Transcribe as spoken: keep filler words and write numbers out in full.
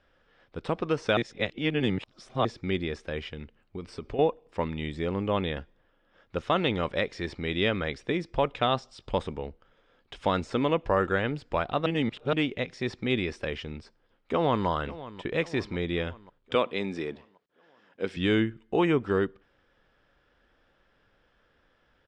The top of the south is an Access Media station, with support from New Zealand On Air. The funding of Access Media makes these podcasts possible. To find similar programs by other Access Media stations, go online go on, to access media dot n z. If you or your group